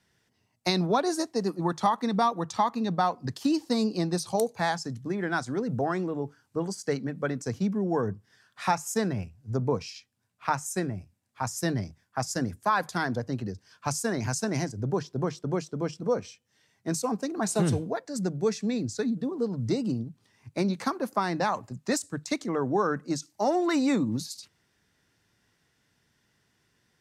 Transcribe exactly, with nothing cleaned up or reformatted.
And what is it that we're talking about? We're talking about the key thing in this whole passage, believe it or not, it's a really boring little, little statement, but it's a Hebrew word, hasene, the bush. Hasene, hasene, hasene. Five times, I think it is. Hasene, hasene, hasene, the bush, the bush, the bush, the bush, the bush. And so I'm thinking to myself, hmm. so what does the bush mean? So you do a little digging, and you come to find out that this particular word is only used